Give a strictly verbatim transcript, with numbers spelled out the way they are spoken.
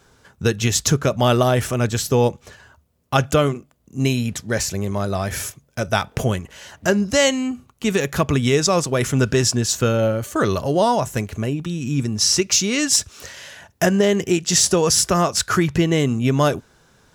that just took up my life. And I just thought, I don't need wrestling in my life at that point. And then give it a couple of years. I was away from the business for, for a little while. I think maybe even six years. And then it just sort of starts creeping in. You might